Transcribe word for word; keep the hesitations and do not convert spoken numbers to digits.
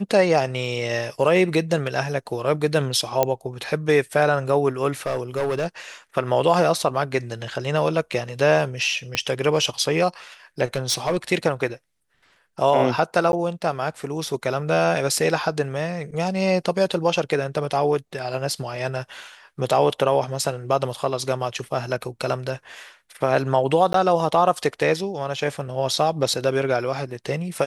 انت يعني قريب جدا من اهلك وقريب جدا من صحابك وبتحب فعلا جو الألفة والجو ده، فالموضوع هيأثر معاك جدا. خليني اقول لك يعني ده مش مش تجربة شخصية، لكن صحابي كتير كانوا كده. اه، امم. حتى لو انت معاك فلوس والكلام ده، بس الى حد ما يعني طبيعة البشر كده، انت متعود على ناس معينة، متعود تروح مثلا بعد ما تخلص جامعة تشوف اهلك والكلام ده. فالموضوع ده لو هتعرف تجتازه، وانا شايف ان هو صعب، بس ده بيرجع لواحد للتاني.